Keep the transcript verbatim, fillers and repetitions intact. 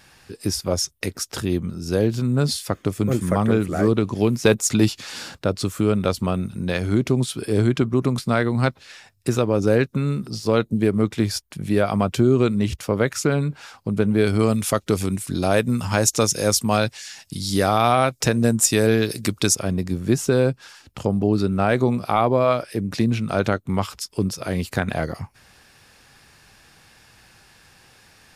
ist was extrem Seltenes. Faktor fünf Mangel würde grundsätzlich dazu führen, dass man eine Erhöhtungs, erhöhte Blutungsneigung hat. Ist aber selten, sollten wir möglichst wir Amateure nicht verwechseln. Und wenn wir hören, Faktor fünf leiden, heißt das erstmal, ja, tendenziell gibt es eine gewisse Thromboseneigung, aber im klinischen Alltag macht es uns eigentlich keinen Ärger.